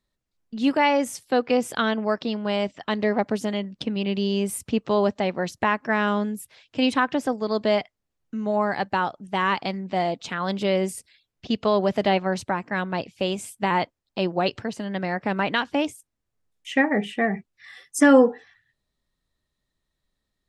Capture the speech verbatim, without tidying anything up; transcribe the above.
you guys focus on working with underrepresented communities, people with diverse backgrounds. Can you talk to us a little bit more about that and the challenges people with a diverse background might face that a white person in America might not face? Sure, sure. So